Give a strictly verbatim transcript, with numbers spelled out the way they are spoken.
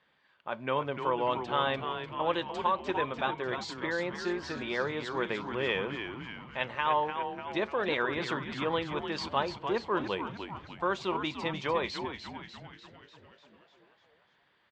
I've known them for a long time. I want to talk to them about their experiences in the areas where they live and how different areas are dealing with this fight differently. First, it'll be Tim Joyce.